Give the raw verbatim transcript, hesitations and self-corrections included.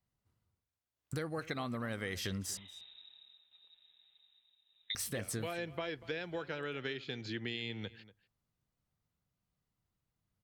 They're working on the renovations. Extensive. Yeah. Well, and by them working on the renovations, you mean